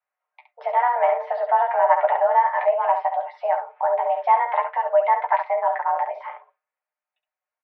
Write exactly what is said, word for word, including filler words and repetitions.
Generalment, se suposa que la depuradora arriba a la saturació quan de mitjana tracta el vuitanta per cent del cabal de disseny.